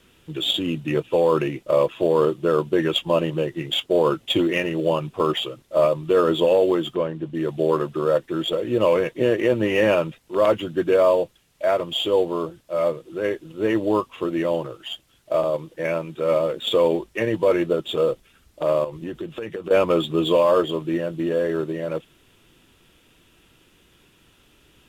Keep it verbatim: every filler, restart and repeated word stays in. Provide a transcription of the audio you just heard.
to cede the authority uh, for their biggest money-making sport to any one person. Um, there is always going to be a board of directors. Uh, you know, in, in the end, Roger Goodell, Adam Silver, uh, they they work for the owners. Um, and uh, so anybody that's a, um, you could think of them as the czars of the N B A or the N F L.